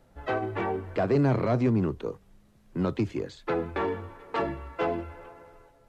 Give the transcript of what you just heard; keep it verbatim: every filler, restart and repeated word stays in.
Cadena Radio Minuto. Noticias.